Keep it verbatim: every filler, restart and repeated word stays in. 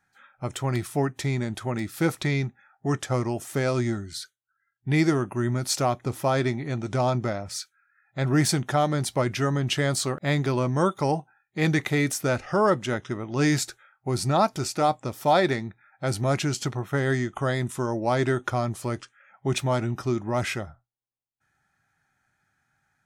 of twenty fourteen and twenty fifteen were total failures. Neither agreement stopped the fighting in the Donbass, and recent comments by German Chancellor Angela Merkel indicates that her objective, at least, was not to stop the fighting as much as to prepare Ukraine for a wider conflict which might include Russia.